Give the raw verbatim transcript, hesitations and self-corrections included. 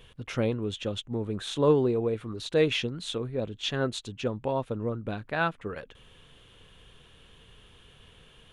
The train was just moving slowly away from the station, so he had a chance to jump off and run back after it.